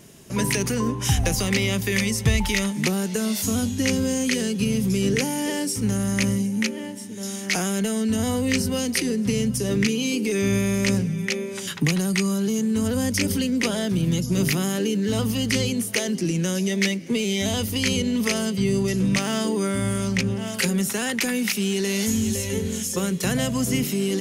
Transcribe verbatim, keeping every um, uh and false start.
Me settle, that's why me have to respect you. But the fuck the way you give me last night, I don't know is what you did to me, girl. But I go all in all what you fling for me, make me fall in love with you instantly. Now you make me happy, involve you in my world. Come inside, carry feelings, but on a pussy feeling.